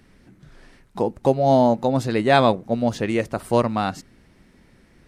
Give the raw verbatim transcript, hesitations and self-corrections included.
¿Cómo, cómo se le llama? ¿Cómo sería esta forma?